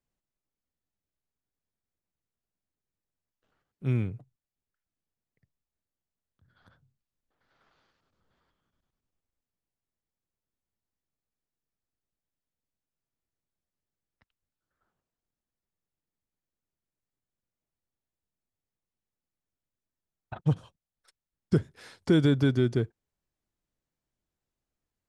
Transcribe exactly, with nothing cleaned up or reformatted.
嗯，对对对对对对，